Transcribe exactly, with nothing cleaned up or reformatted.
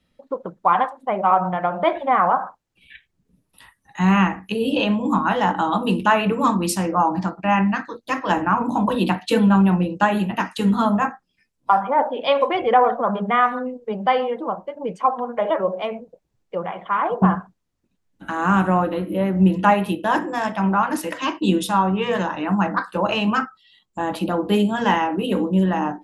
Tục tập quán ở Sài Gòn là đón Tết như nào á? À, ý em muốn hỏi là ở miền Tây đúng không? Vì Sài Gòn thì thật ra nó chắc là nó cũng không có gì đặc trưng đâu, nhưng mà miền Tây thì nó đặc trưng hơn đó. À, thế là thì em có biết gì đâu, là chung là miền Nam, miền Tây, nói chung là Tết miền trong đấy là được em kiểu đại khái mà. À rồi để, để, miền Tây thì Tết ờ, trong đó nó sẽ khác nhiều so với lại ở ngoài Bắc chỗ em á. À, thì đầu tiên á là ví dụ như là